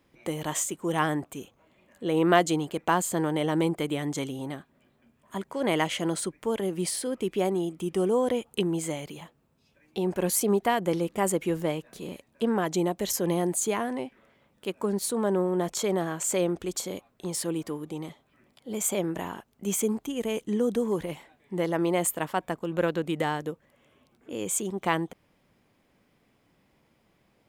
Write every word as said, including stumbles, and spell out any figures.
rassicuranti le immagini che passano nella mente di Angelina. Alcune lasciano supporre vissuti pieni di dolore e miseria. In prossimità delle case più vecchie, immagina persone anziane che consumano una cena semplice in solitudine. Le sembra di sentire l'odore della minestra fatta col brodo di dado e si incanta